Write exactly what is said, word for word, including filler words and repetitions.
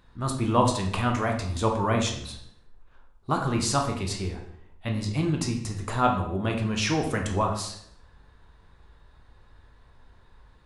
Must be lost in counteracting his operations. Luckily Suffolk is here, and his enmity to the Cardinal will make him a sure friend to us.